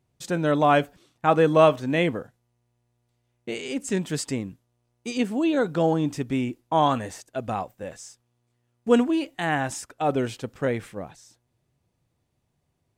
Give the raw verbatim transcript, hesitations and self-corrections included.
in their life how they loved a neighbor. It's interesting. If we are going to be honest about this, when we ask others to pray for us,